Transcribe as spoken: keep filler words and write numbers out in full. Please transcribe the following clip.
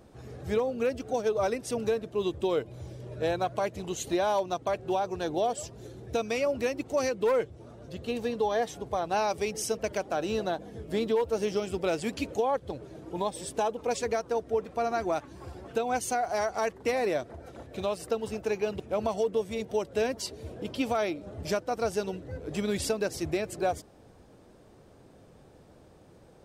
Virou um grande corredor, além de ser um grande produtor é, na parte industrial, na parte do agronegócio, também é um grande corredor de quem vem do oeste do Paraná, vem de Santa Catarina, vem de outras regiões do Brasil e que cortam o nosso estado para chegar até o Porto de Paranaguá. Então essa artéria que nós estamos entregando é uma rodovia importante e que vai, já está trazendo diminuição de acidentes, graças